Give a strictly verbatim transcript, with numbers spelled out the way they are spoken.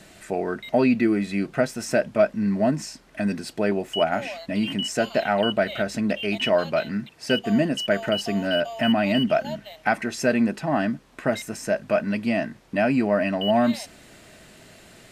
forward. All you do is you press the set button once and the display will flash. Now you can set the hour by pressing the H R button. Set the minutes by pressing the M I N button. After setting the time, press the set button again. Now you are in alarms.